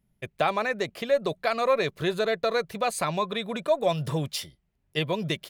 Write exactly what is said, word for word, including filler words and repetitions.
କ୍ରେତାମାନେ ଦେଖିଲେ ଦୋକାନର ରେଫ୍ରିଜରେଟରରେ ଥିବା ସାମଗ୍ରୀଗୁଡ଼ିକ ଗନ୍ଧଉଛି ଏବଂ ଦେଖି